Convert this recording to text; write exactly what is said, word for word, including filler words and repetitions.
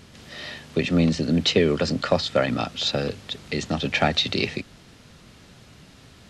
which means that the material doesn't cost very much, so it's not a tragedy if it